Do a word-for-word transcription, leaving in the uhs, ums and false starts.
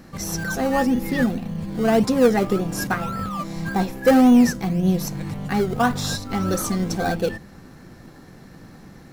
because I wasn't feeling it. What I do is I get inspired by films and music. I watch and listen till I get